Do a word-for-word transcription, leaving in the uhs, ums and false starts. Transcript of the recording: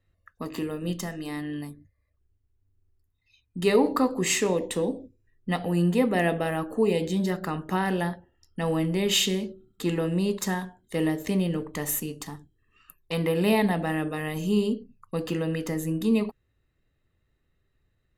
kwa kilomita mia nne. Geuka kushoto na uingie barabara kuu ya Jinja Kampala na uendeshe kilomita thelathini nukta sita. Endelea na barabara hii kwa kilomita zingine